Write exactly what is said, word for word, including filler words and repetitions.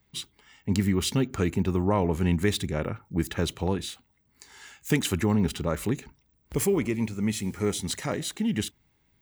and give you a sneak peek into the role of an investigator with Tas Police. Thanks for joining us today, Flick. Before we get into the missing persons case, can you just